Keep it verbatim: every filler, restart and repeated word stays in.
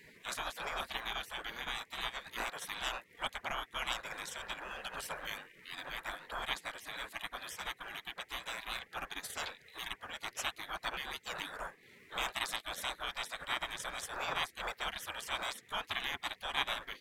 Los Estados Unidos llegados al Belén de la Jerusalén, lo que provocó la indignación del mundo musulmán. En el país de Honduras, Jerusalén fue reconocida como la capital de Israel por Brasil, la República Checa, Guatemala y Nauru. Mientras el Consejo de Seguridad de Naciones Unidas emitió resoluciones contra la apertura de